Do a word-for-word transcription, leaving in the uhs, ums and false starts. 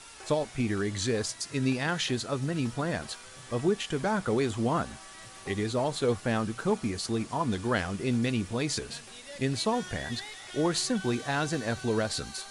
Saltpeter exists in the ashes of many plants, of which tobacco is one. It is also found copiously on the ground in many places, in salt pans, or simply as an efflorescence.